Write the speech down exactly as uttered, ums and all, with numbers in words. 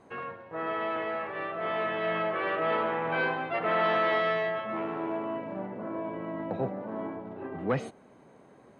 Oh, voici.